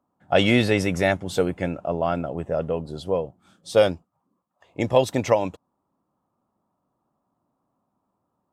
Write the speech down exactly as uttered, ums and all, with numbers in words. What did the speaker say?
I use these examples so we can align that with our dogs as well. So impulse control and